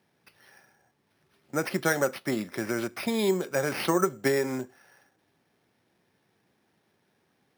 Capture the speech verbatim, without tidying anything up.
Let's keep talking about speed, because there's a team that has sort of been